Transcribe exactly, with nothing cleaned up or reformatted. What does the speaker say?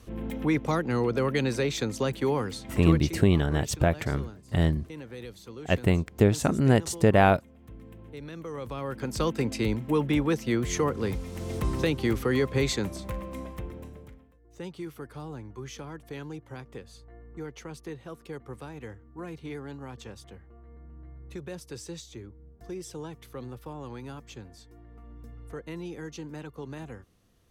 We partner with organizations like yours. Thing in between on that spectrum. And I think there's something that stood out. A member of our consulting team will be with you shortly. Thank you for your patience. Thank you for calling Bouchard Family Practice, your trusted healthcare provider right here in Rochester. To best assist you, please select from the following options. For any urgent medical matter,